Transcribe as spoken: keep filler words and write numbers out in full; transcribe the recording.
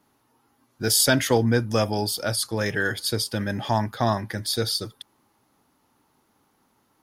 The central mid-levels escalator system in Hong Kong consists of